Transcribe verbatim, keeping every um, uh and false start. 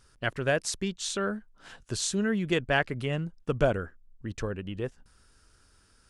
After that speech, sir, the sooner you get back again, the better, retorted Edith.